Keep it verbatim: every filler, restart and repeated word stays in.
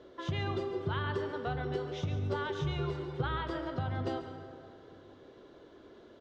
Shoe flies in the buttermilk, shoe fly, shoe flies in the buttermilk.